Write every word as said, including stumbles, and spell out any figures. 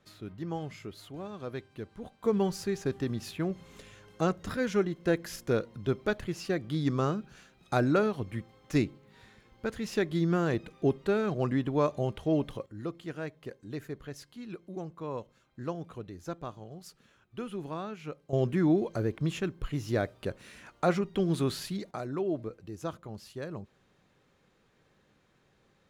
Ce dimanche soir, avec pour commencer cette émission, un très joli texte de Patricia Guillemin, À l'heure du thé. Patricia Guillemin est auteure, on lui doit entre autres L'Ochirec, l'effet Presqu'île ou encore L'encre des apparences, deux ouvrages en duo avec Michel Priziac. Ajoutons aussi À l'aube des arcs-en-ciel.